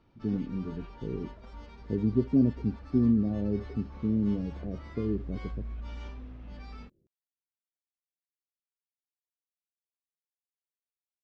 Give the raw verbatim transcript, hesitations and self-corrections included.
zoom into the page. So we just want to consume knowledge, consume like our space, like it's a